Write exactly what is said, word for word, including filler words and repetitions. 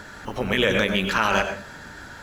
เพราะผมไม่เหลือเงินกินข้าวแล้ว